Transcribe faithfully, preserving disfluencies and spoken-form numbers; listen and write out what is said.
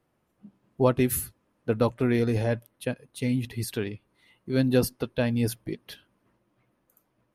What if the Doctor really had ch- changed history, even just the tiniest bit?